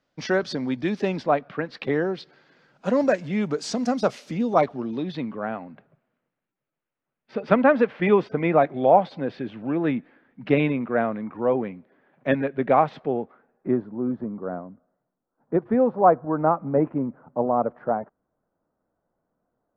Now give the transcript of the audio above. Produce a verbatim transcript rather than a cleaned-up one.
trips and we do things like Prince Cares, I don't know about you, but sometimes I feel like we're losing ground. So sometimes it feels to me like lostness is really gaining ground and growing, and that the gospel is losing ground. It feels like we're not making a lot of traction.